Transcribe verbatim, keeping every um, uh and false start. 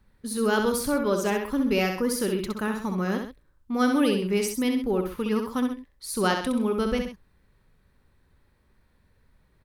যোৱা বছৰ বজাৰখন বেয়াকৈ চলি থকাৰ সময়ত মই মোৰ ইনভেষ্টমেণ্ট পৰ্টফলিঅ'খন চোৱাটো মোৰ বাবে